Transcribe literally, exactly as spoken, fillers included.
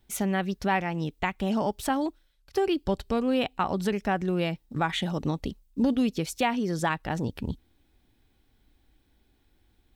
sa na vytváranie takého obsahu, ktorý podporuje a odzrkadľuje vaše hodnoty. Budujte vzťahy so zákazníkmi.